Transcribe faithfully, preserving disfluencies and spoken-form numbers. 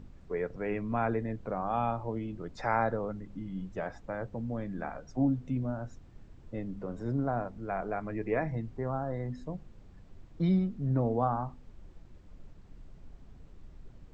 fue re mal en el trabajo y lo echaron y ya está como en las últimas. Entonces la, la, la mayoría de gente va a eso y no va